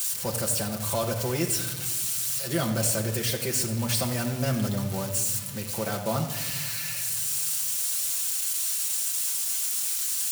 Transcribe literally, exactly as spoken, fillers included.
podcastjának hallgatóit. Egy olyan beszélgetésre készülünk most, amilyen nem nagyon volt még korábban.